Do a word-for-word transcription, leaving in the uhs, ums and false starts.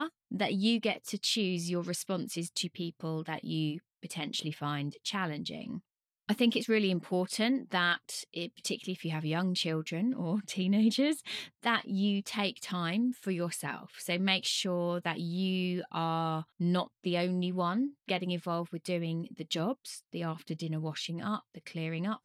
that you get to choose your responses to people that you potentially find challenging. I think it's really important that, it, particularly if you have young children or teenagers, that you take time for yourself. So make sure that you are not the only one getting involved with doing the jobs, the after dinner washing up, the clearing up,